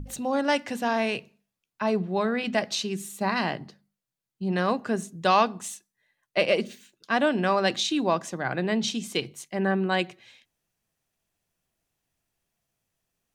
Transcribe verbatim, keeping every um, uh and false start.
It's more like because I I worry that she's sad, you know, because dogs, if I don't know, like she walks around and then she sits, and I'm like,